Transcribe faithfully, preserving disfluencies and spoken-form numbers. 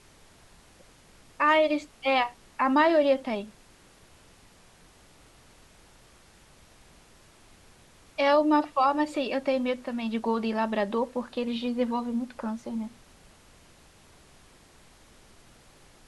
Ah, eles. É, a maioria tem. É uma forma, assim, eu tenho medo também de Golden Labrador, porque eles desenvolvem muito câncer, né?